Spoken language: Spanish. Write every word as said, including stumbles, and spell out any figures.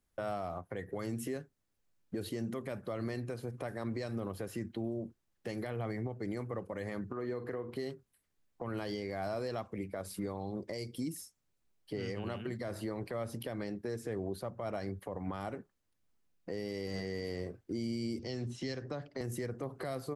frecuencia. Yo siento que actualmente eso está cambiando. No sé si tú tengas la misma opinión, pero por ejemplo, yo creo que con la llegada de la aplicación X, que es una Ujú. aplicación que básicamente se usa para informar, eh, y en ciertas, en ciertos casos